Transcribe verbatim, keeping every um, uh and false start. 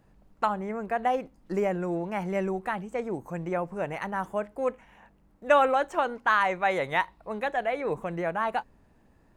ตอนนี้มึงก็ได้เรียนรู้ไงเรียนรู้การที่จะอยู่คนเดียวเผื่อในอนาคตกูโดนรถชนตายไปอย่างเงี้ยมึงก็จะได้อยู่คนเดียวได้ก็